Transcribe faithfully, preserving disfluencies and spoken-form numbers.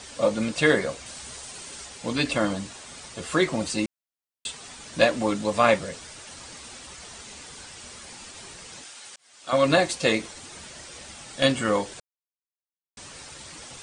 of the material will determine the frequency that wood will vibrate. I will next take and drill